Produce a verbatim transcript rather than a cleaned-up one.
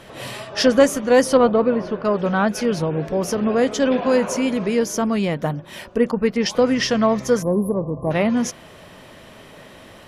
šezdeset dresova dobili su kao donaciju za ovu posebnu večer u kojoj je cilj bio samo jedan – prikupiti što više novca za izradu terena